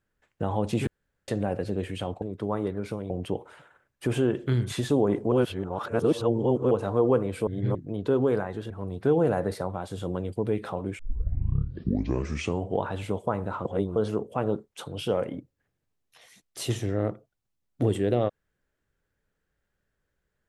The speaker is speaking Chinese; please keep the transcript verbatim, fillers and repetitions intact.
然后继续现在的这个学校，你读完研究生工作，就是嗯其实我我也是，很多时候我我我才会问你说，你你对未来就是你对未来的想法是什么？你会不会考虑说我就要去生活，还是说换一个行业，或者是换一个城市而已？其实我觉得